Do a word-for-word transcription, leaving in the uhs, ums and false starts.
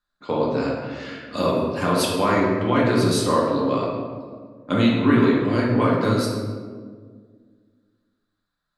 call it that, of how s why why does a star blow up? I mean, really, why why does